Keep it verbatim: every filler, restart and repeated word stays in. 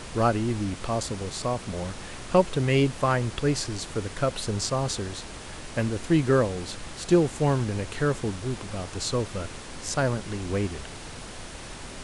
Roddy, the possible sophomore, helped a maid find places for the cups and saucers, and the three girls, still formed in a careful group about the sofa, silently waited.